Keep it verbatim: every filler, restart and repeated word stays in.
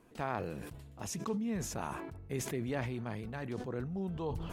tal. Así comienza este viaje imaginario por el mundo